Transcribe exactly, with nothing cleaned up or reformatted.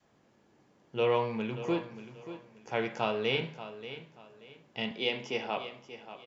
Lorong Melukut Karikal Lane and A M K Hub